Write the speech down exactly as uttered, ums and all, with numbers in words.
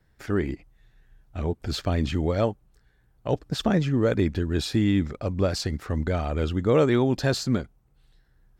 three. I hope this finds you well. I hope this finds you ready to receive a blessing from God as we go to the Old Testament.